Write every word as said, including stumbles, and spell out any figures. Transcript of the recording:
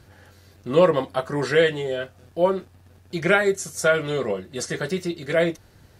нормам окружения. Он играет социальную роль. Если хотите, играет